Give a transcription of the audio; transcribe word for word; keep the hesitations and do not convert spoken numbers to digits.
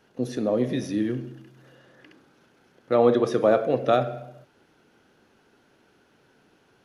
um sinal invisível para onde você vai apontar